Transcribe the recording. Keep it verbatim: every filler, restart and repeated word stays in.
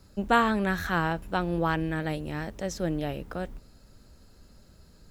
บ้างนะคะบางวันอะไรอย่างเงี้ยแต่ส่วนใหญ่ก็